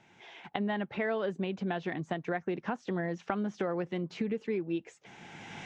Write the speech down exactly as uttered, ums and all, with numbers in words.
And then apparel is made to measure and sent directly to customers from the store within two to three weeks.